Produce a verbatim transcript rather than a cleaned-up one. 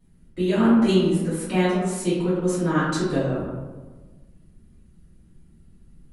Beyond these, the scandal's secret was not to go.